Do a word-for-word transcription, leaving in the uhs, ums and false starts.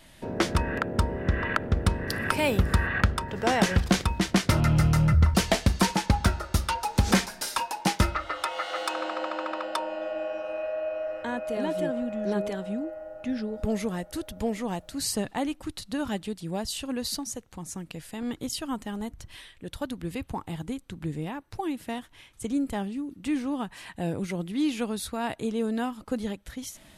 Okej, då börjar vi. L'interview du, L'interview du jour. Bonjour à toutes, bonjour à tous, à l'écoute de Radio Diois sur le cent sept virgule cinq F M et sur internet le w w w point r d w a point f r. C'est l'interview du jour. Euh, aujourd'hui, je reçois Éléonore, co-directrice